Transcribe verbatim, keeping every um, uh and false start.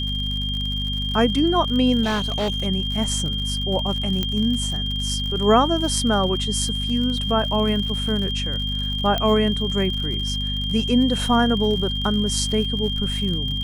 I do not mean that of any essence or of any incense, but rather the smell which is suffused by Oriental furniture, by Oriental draperies, the indefinable but unmistakable perfume